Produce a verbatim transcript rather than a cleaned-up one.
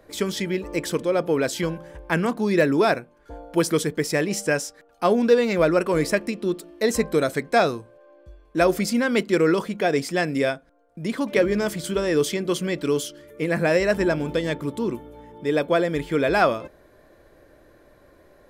Protección Civil exhortó a la población a no acudir al lugar, pues los especialistas aún deben evaluar con exactitud el sector afectado. La Oficina Meteorológica de Islandia dijo que había una fisura de doscientos metros en las laderas de la montaña Krútur, de la cual emergió la lava.